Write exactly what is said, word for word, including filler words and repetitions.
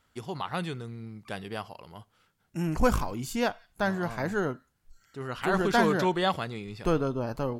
以后马上就能感觉变好了吗？嗯，会好一些，但是还是、啊、就是还是会受周边环境影响。对对对，但是